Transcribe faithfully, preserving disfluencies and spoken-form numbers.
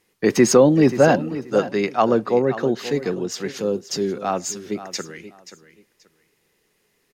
It is only it is then only that then the that allegorical the figure was referred to as victory.